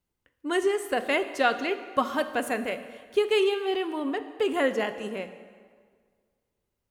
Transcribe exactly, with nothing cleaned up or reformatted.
مجھے سفید چاکلیٹ بہت پسند ہے کیونکہ یہ میرے منہ میں پگھل جاتی ہے۔